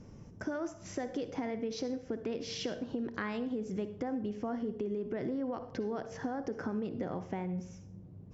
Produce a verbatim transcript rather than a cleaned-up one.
Closed-circuit television footage showed him eyeing his victim before he deliberately walked towards her to commit the offence.